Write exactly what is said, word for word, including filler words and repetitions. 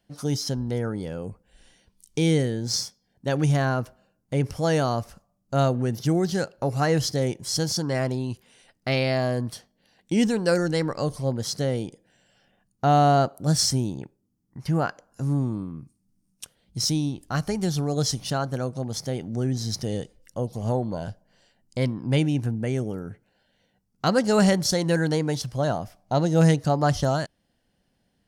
likely scenario is that we have a playoff uh, with Georgia, Ohio State, Cincinnati, and either Notre Dame or Oklahoma State. Uh, let's see. Do I? Hmm. You see, I think there's a realistic shot that Oklahoma State loses to Oklahoma, and maybe even Baylor. I'm gonna go ahead and say Notre Dame makes the playoff. I'm gonna go ahead and call my shot.